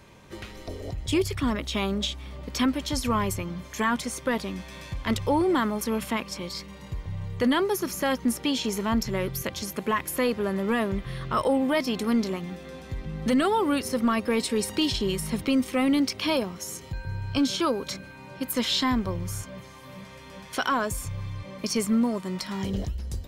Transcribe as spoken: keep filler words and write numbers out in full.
Due to climate change, the temperature's rising, drought is spreading, and all mammals are affected. The numbers of certain species of antelopes, such as the black sable and the roan, are already dwindling. The normal routes of migratory species have been thrown into chaos. In short, it's a shambles. For us, it is more than time.